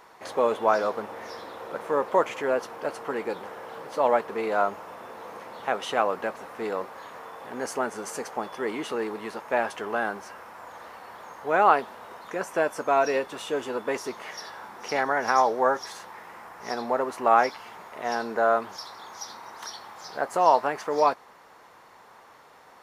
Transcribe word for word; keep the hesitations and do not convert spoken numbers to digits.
exposed wide open. But for a portraiture, that's that's pretty good. It's all right to be um, have a shallow depth of field. And this lens is six point three. Usually you would use a faster lens. Well, I guess that's about it. Just shows you the basic camera and how it works and what it was like. And um, that's all. Thanks for watching.